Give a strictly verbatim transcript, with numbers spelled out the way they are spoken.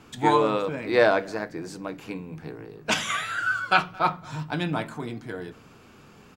wrong thing. Yeah, exactly. This is my king period. I'm in my queen period.